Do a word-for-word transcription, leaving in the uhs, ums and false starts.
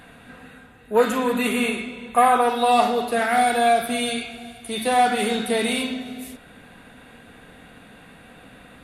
وجوده. قال الله تعالى في كتابه الكريم: